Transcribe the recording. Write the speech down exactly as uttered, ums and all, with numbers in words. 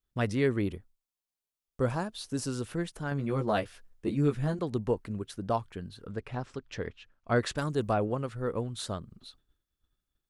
My dear reader, perhaps this is the first time in your life that you have handled a book in which the doctrines of the Catholic Church are expounded by one of her own sons.